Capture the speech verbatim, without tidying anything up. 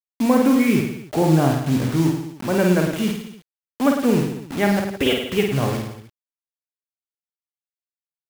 ꯃꯗꯨꯒꯤ ꯀꯣꯝꯅꯥꯁꯤꯡ ꯑꯗꯨ ꯃꯅꯝ ꯅꯝꯊꯤ ꯑꯃꯁꯨꯡ ꯌꯥꯝꯅ ꯄꯦꯠ ꯄꯦꯠ ꯂꯥꯎꯏ꯫